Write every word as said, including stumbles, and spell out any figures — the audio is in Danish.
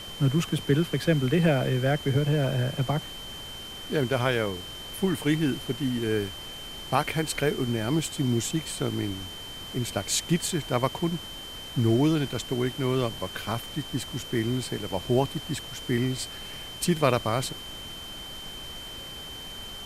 når du skal spille for eksempel det her øh, værk, vi hørte her af, af Bach? Jamen, der har jeg jo fuld frihed, fordi øh, Bach, han skrev jo nærmest sin musik som en, en slags skitse. Der var kun noderne, der stod ikke noget om, hvor kraftigt de skulle spilles, eller hvor hurtigt de skulle spilles. Tit var der bare så